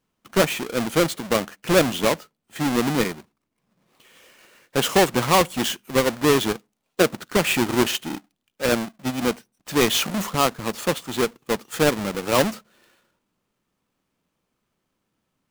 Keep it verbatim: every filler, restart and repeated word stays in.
Het kastje aan de vensterbank klem zat, viel naar beneden. Hij schoof de houtjes waarop deze op het kastje rustte en die hij met twee schroefhaken had vastgezet wat verder naar de rand.